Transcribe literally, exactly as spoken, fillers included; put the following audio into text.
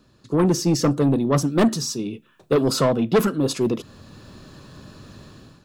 He's going to see something that he wasn't meant to see that will solve a different mystery that he